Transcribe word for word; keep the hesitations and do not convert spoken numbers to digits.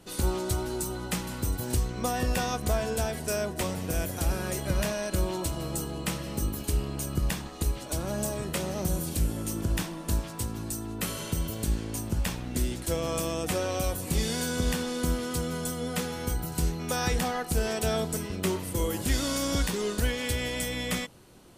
My love, my life, the one that I adore. I love you. Because of you, my heart's an open book for you to read.